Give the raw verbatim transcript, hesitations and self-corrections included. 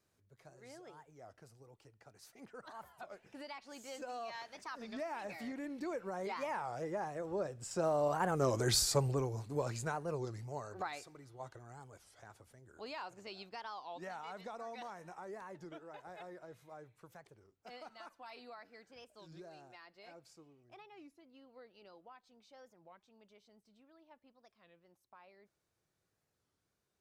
Because really? I, yeah, because a little kid cut his finger off. Because it actually did so, the, uh, the chopping of yeah, the finger. If you didn't do it right, yeah. yeah, yeah, it would. So I don't know. There's some little. Well, he's not little anymore. But right. Somebody's walking around with half a finger. Well, yeah, I was gonna say you've got all. all yeah, I've got all mine. I, yeah, I did it right. I, I, I've, I've perfected it. And that's why you are here today, still doing yeah, magic. Absolutely. And I know you said you were, you know, watching shows and watching magicians. Did you really have people that kind of inspired?